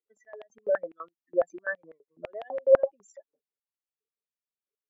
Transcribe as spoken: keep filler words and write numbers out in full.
muestra las imágenes, no, las imágenes no le dan ninguna pista.